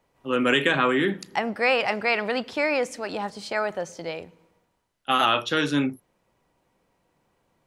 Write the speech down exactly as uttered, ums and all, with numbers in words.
Hello, Marika. How are you? I'm great. I'm great. I'm really curious what you have to share with us today. Uh, I've chosen